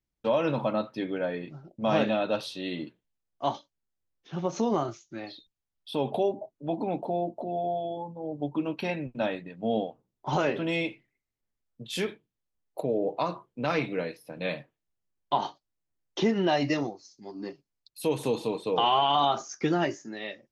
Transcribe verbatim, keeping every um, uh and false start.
あるのかなっていうぐらいマはい。イナーだし、あ、やっぱそうなんですね。そう、高僕も高校の僕の県内でも、本当はい。にじゅっこあ、ないぐらいでしたね。あ、県内でもですもんね。そうそうそうそああ、少ないですね。